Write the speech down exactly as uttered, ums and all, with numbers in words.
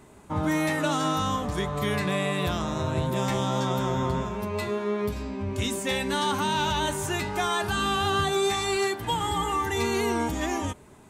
पीड़ा विकने आया किसे ना हास कराई पौड़ी